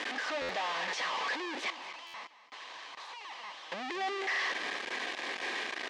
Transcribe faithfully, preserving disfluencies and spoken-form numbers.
厚的巧克力彩边